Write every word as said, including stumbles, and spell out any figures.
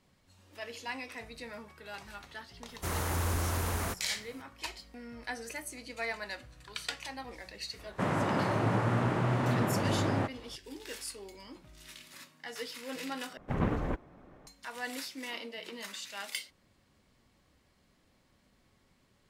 Weil ich lange kein Video mehr hochgeladen habe, dachte ich mich jetzt, was in meinem Leben abgeht. Also das letzte Video war ja meine Brustverkleinerung. Alter, ich stehe gerade so. Inzwischen bin ich umgezogen. Also ich wohne immer noch, aber nicht mehr in der Innenstadt.